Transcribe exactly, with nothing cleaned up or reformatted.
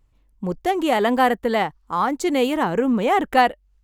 முத்தங்கி அலங்காரத்துல ஆஞ்சநேயர் அருமையா இருக்கார்.